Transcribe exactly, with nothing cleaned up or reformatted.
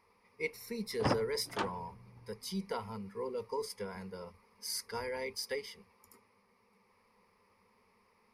It features a restaurant, the Cheetah Hunt roller coaster and the Skyride station.